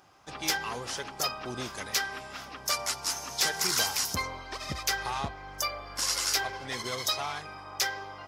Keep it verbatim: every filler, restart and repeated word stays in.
की आवश्यकता पूरी करें। छठी बात, आप अपने व्यवसाय